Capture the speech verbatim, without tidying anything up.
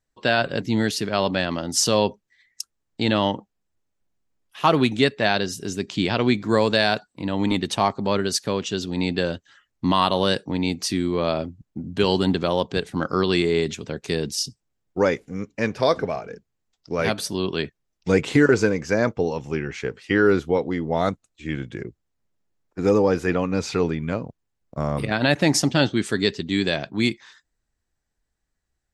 that at the University of Alabama. And so, you know, how do we get that is, is the key. How do we grow that? You know, we need to talk about it as coaches. We need to model it. We need to uh, build and develop it from an early age with our kids. Right. And, and talk about it. Like, absolutely. Like, here is an example of leadership. Here is what we want you to do. Because otherwise they don't necessarily know. Um, yeah. And I think sometimes we forget to do that. We,